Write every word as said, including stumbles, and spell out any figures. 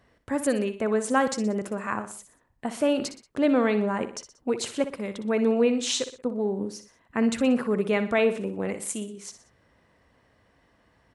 Presently there was light in the little house, a faint, glimmering light, which flickered when the wind shook the walls, and twinkled again bravely when it ceased.